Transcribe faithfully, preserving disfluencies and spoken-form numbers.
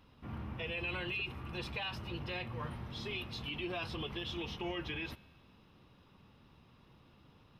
And then underneath this casting deck or seats, you do have some additional storage. It is